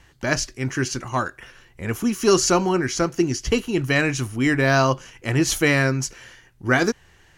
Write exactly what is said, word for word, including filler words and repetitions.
best interests at heart. And if we feel someone or something is taking advantage of Weird Al and his fans, rather